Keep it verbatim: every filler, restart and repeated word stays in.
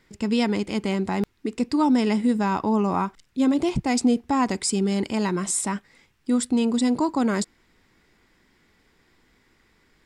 mitkä vie meitä eteenpäin, mitkä tuo meille hyvää oloa. Ja me tehtäisiin niitä päätöksiä meidän elämässä just niin kuin sen kokonais.